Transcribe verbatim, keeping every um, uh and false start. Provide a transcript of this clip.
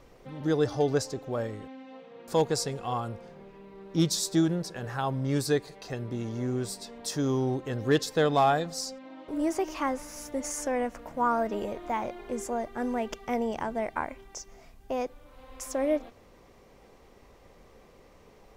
really holistic way, focusing on each student and how music can be used to enrich their lives. Music has this sort of quality that is unlike any other art. It sort of